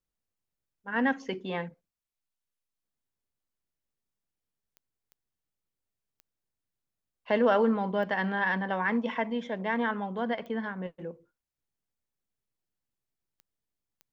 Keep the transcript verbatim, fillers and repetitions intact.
مع نفسك يعني. حلو قوي الموضوع ده، انا انا لو عندي حد يشجعني على الموضوع ده اكيد هعمله.